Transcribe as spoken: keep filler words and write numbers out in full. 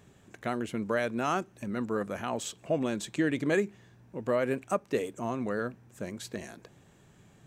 Congressman Brad Knott, a member of the House Homeland Security Committee, will provide an update on where things stand.